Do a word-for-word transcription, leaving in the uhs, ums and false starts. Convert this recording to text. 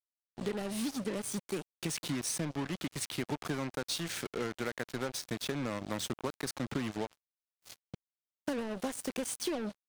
de la vie de la cité. Qu'est-ce qui est symbolique et qu'est-ce qui est représentatif euh, de la cathédrale Saint-Étienne dans, dans ce cloître? Qu'est-ce qu'on peut y voir? Alors, vaste question.